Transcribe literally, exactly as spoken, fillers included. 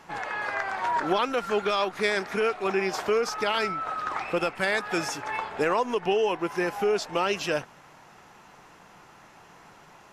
Wonderful goal, Cam Kirkland, in his first game for the Panthers. They're on the board with their first major.